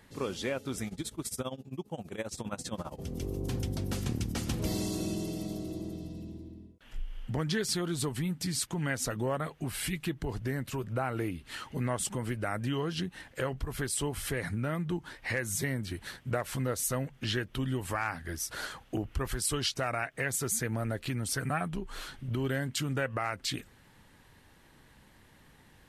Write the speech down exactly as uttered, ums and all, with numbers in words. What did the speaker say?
Projetos em discussão no Congresso Nacional. Bom dia, senhores ouvintes. Começa agora o Fique por Dentro da Lei. O nosso convidado de hoje é o professor Fernando Rezende, da Fundação Getúlio Vargas. O professor estará essa semana aqui no Senado durante um debate